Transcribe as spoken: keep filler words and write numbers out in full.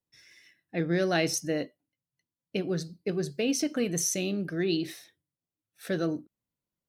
I realized that it was it was basically the same grief for the